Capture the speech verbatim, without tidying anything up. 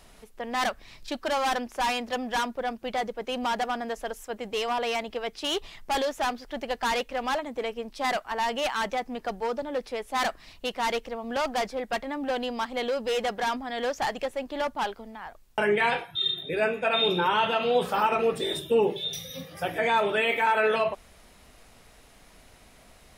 శుక్రవారం సాయంత్రం రాంపురం పీఠాధిపతి మాధవానంద సరస్వతి దేవాలయానికి వచ్చి పలు సాంస్కృతిక కార్యక్రమాలను తిలకించారు. అలాగే ఆధ్యాత్మిక బోధనలు చేశారు. ఈ కార్యక్రమంలో గజ్వేల్ పట్టణంలోని మహిళలు, వేద బ్రాహ్మణులు అధిక సంఖ్యలో పాల్గొన్నారు. నిరంతరము నాదము సారము చేస్తూ చక్కగా ఉదయకాలంలో